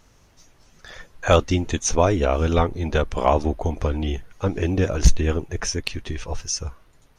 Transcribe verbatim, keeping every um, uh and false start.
Er diente zwei Jahre lang in der Bravo-Kompanie, am Ende als deren Executive Officer.